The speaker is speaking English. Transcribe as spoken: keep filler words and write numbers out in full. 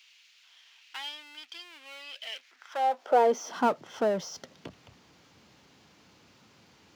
I'm meeting Rui at Fair Price Hub first.